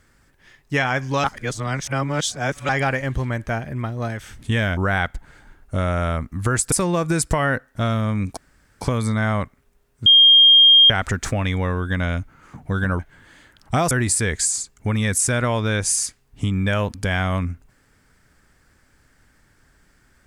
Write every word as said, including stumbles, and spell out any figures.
Yeah, I love so much. That's I got to implement that in my life. Yeah, rap. Uh, verse. I still love this part. Um, closing out chapter twenty, where we're gonna we're gonna. I was thirty-six. When he had said all this, he knelt down.